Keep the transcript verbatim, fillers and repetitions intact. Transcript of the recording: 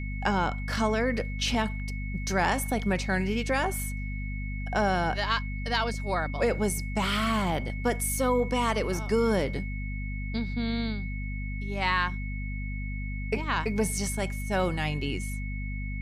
uh, colored checked dress, like maternity dress. Uh, that that was horrible. It was bad, but so bad it was oh. good. Mm-hmm. Yeah. Yeah. It, it was just like so nineties.